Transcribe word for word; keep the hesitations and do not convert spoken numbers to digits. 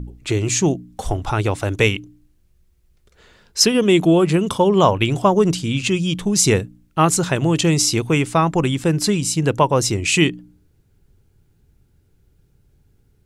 人数恐怕要翻倍。虽然美国人口老龄化问题日益凸显，阿兹海默症协会发布了一份最新的报告显示，